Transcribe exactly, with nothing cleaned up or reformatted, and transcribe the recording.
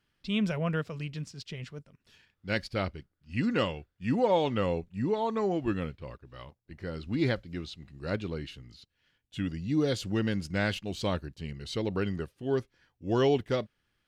teams. I wonder if allegiance has changed with them. Next topic. You know, you all know, you all know what we're going to talk about because we have to give some congratulations to the U S women's national soccer team. They're celebrating their fourth World Cup.